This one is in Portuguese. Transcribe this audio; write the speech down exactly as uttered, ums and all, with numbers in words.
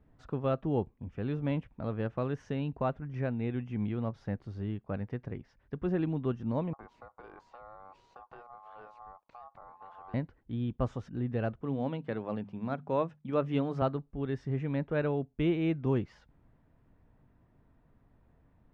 Moskva atuou. Infelizmente, ela veio a falecer em quatro de janeiro de mil novecentos e quarenta e três. Depois ele mudou de nome e passou a ser liderado por um homem, que era o Valentin Markov, e o avião usado por esse regimento era o P E dois.